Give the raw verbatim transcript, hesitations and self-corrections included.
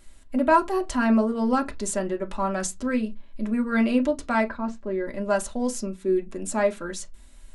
And about that time a little luck descended upon us three, and we were enabled to buy costlier and less wholesome food than Cypher's.